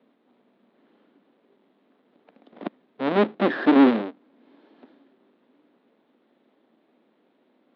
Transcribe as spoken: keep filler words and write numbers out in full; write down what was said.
Ну ты хрен.